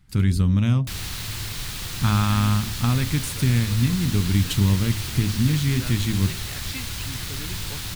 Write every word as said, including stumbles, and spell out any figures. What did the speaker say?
ktorý zomrel. A, ale keď ste není dobrý človek, keď nežijete život